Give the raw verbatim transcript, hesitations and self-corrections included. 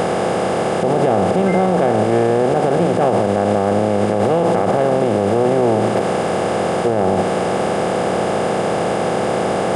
怎么讲？乒乓感觉那个力道很难拿捏，有时候打太用力，有时候又，对啊。